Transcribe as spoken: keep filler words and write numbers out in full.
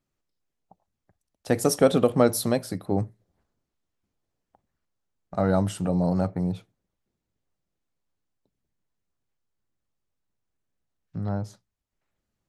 Texas gehörte doch mal zu Mexiko. Aber wir haben bestimmt auch mal unabhängig. Nice.